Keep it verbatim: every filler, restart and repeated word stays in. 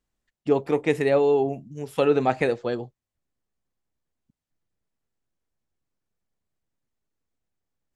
Yo creo que sería un, un usuario de magia de fuego.